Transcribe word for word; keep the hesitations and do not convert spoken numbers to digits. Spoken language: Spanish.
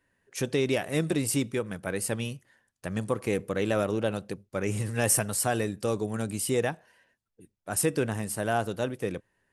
Yo te diría, en principio, me parece a mí, también porque por ahí la verdura no te, por ahí en una de esas no sale del todo como uno quisiera, hacete unas ensaladas total, ¿viste?